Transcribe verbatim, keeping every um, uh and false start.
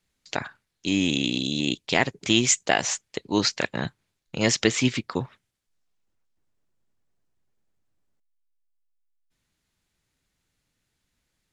Está. ¿Y qué artistas te gustan, ah? En específico.